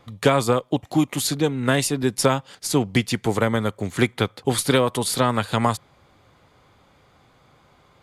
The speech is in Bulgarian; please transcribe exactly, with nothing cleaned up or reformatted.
Газа, от които седемнайсет деца са убити по време на конфликтът. Обстрелът от страна на Хамас